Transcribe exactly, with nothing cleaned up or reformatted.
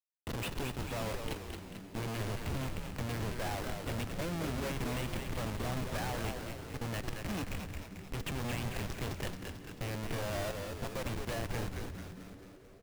There's still developing. When there's a peak and there's a valley. And the only way to make it from one valley to the next peak is to remain consistent. And uh, somebody that has